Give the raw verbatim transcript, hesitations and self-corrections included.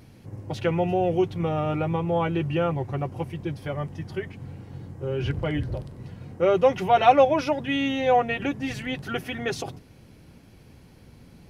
Parce qu'à un moment en route, ma, la maman allait bien, donc on a profité de faire un petit truc. Euh, j'ai pas eu le temps. Euh, donc voilà, alors aujourd'hui on est le dix-huit, le film est sorti.